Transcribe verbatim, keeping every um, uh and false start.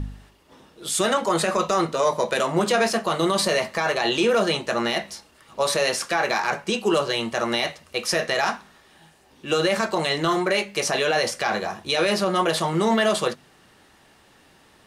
Suena un consejo tonto, ojo, pero muchas veces cuando uno se descarga libros de internet o se descarga artículos de internet, etcétera, lo deja con el nombre que salió la descarga. Y a veces esos nombres son números o el